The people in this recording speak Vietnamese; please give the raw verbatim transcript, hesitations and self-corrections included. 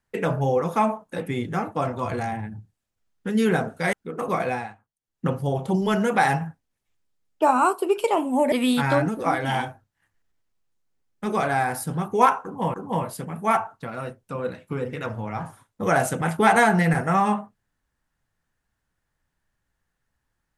cái đồng hồ đó không, tại vì nó còn gọi là, nó như là một cái, nó gọi là đồng hồ thông minh đó bạn. Có, tôi biết cái đồng hồ, tại vì tôi À nó cũng gọi đã. là, nó gọi là smartwatch, đúng rồi đúng rồi, smartwatch, trời ơi tôi lại quên cái đồng hồ đó. Nó gọi là smartwatch đó, nên là nó